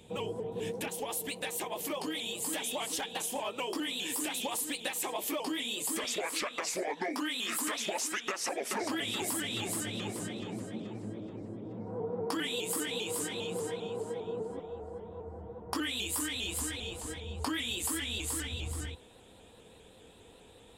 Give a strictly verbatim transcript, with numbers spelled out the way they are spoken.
No, that's what I spit, that's how I flow. Grease, that's what I chat, that's what I know. Grease, that's what I spit, that's how I flow. Grease, that's what I chat, that's what I know. Grease, that's what I spit, that's how I flow. Grease, grease, grease, grease, grease, grease, grease, grease, grease, grease.